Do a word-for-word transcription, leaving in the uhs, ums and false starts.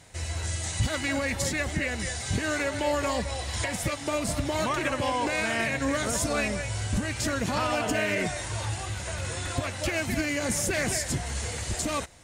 Heavyweight champion here at Immortal is the most marketable, marketable man, man in wrestling, wrestling. Richard Holliday. But give the assist to